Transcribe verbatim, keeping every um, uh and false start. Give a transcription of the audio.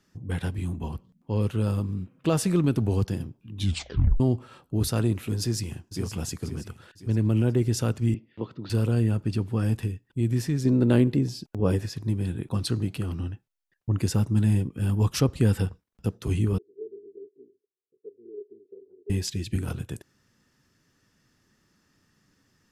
बैठा भी हूँ बहुत, और क्लासिकल um, में तो बहुत हैं तो वो सारे इन्फ्लुएंसेस ही हैं क्लासिकल में। तो मैंने मन्ना डे के साथ भी वक्त गुजारा है यहाँ पे जब वो आए थे, ये this is in the nineties, वो आए थे सिडनी में, कॉन्सर्ट भी किया उन्होंने, उनके साथ मैंने वर्कशॉप किया था, तब तो ही स्टेज पे गा लेते थे।